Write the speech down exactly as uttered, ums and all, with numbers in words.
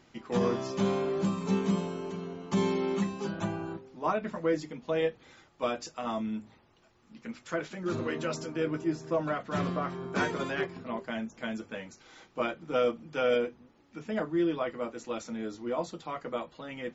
chords. A lot of different ways you can play it, but um, you can try to finger it the way Justin did with his thumb wrapped around the back, the back of the neck and all kinds kinds of things. But the the the thing I really like about this lesson is we also talk about playing it